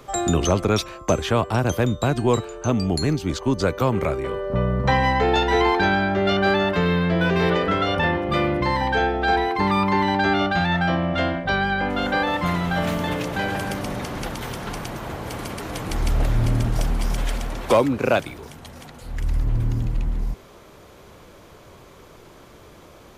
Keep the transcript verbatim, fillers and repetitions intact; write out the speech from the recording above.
Nosaltres, per això, ara fem Patchwork amb moments viscuts a Com Ràdio. Com Ràdio.